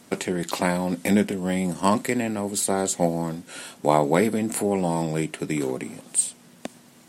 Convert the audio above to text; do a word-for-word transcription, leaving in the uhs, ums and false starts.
military clown entered the ring honking an oversized horn while waving forlornly to the audience.